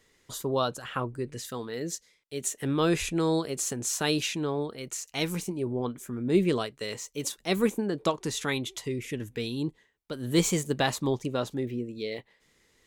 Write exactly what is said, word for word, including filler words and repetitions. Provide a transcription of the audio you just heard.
for words at how good this film is. It's emotional, it's sensational, it's everything you want from a movie like this. It's everything that Doctor Strange two should have been, but this is the best multiverse movie of the year.